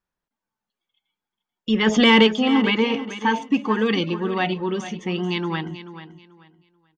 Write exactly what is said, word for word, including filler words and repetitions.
Idazlearekin bere Zazpi kolore liburuari buruz hitz egin genuen.